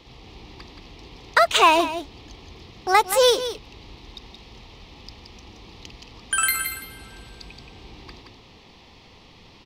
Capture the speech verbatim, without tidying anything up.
Okay, let's, let's eat. eat.